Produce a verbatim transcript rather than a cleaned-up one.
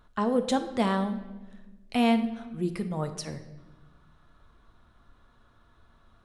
I will jump down and reconnoiter.